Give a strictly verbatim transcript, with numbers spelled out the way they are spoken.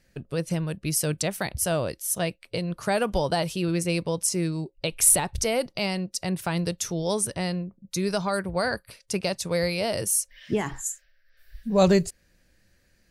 with him would be so different. So it's like incredible that he was able to accept it and and find the tools and do the hard work to get to where he is. Yes. Well, it's